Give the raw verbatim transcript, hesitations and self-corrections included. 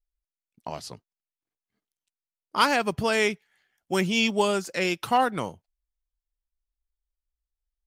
Awesome. I have a play when he was a Cardinal.